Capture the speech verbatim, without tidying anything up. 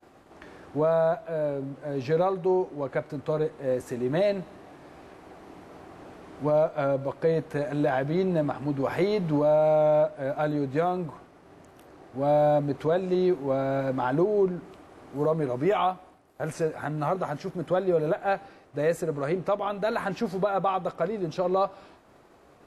وجيرالدو وكابتن طارق سليمان وبقيه اللاعبين محمود وحيد واليو ديانج ومتولي ومعلول ورامي ربيعه. هل النهارده هنشوف متولي ولا لا؟ ده ياسر ابراهيم طبعا، ده اللي هنشوفه بقى بعد قليل ان شاء الله